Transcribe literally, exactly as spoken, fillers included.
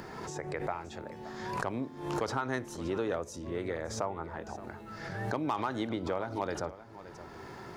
食嘅單出嚟。咁個餐廳自己都有自己嘅收銀系統嘅。咁慢慢演變咗咧，我哋就